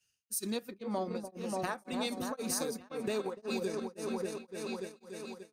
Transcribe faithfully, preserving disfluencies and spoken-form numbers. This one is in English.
significant moments happening in places they were either